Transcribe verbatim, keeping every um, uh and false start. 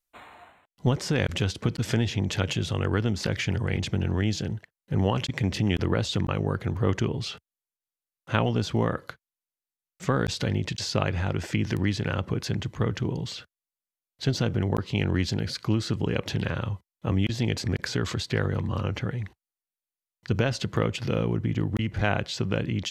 Let's say I've just put the finishing touches on a rhythm section arrangement in Reason and want to continue the rest of my work in Pro Tools. How will this work? First, I need to decide how to feed the Reason outputs into Pro Tools. Since I've been working in Reason exclusively up to now, I'm using its mixer for stereo monitoring. The best approach, though, would be to repatch so that each